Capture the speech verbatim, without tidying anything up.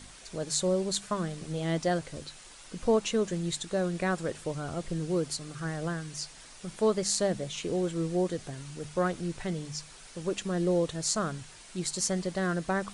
where the soil was fine and the air delicate. The poor children used to go and gather it for her up in the woods on the higher lands, and for this service she always rewarded them with bright new pennies, of which my lord her son used to send her down a bag